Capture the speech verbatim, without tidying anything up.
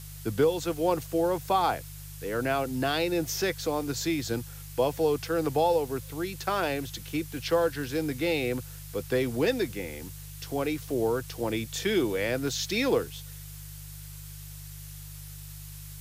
The Bills have won four of five. They are now nine and six on the season. Buffalo turned the ball over three times to keep the Chargers in the game, but they win the game twenty-four twenty-two. And the Steelers